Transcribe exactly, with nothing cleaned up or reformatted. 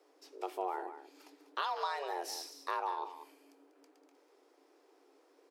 before. I don't mind this at all.